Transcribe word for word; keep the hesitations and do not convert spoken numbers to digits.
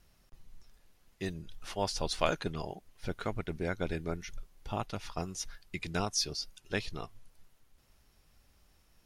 In "Forsthaus Falkenau" verkörperte Berger den Mönch Pater Franz Ignatius Lechner.